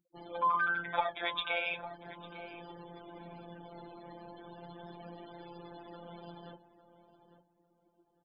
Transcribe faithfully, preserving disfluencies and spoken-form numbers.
Cartridge game. Cartridge game.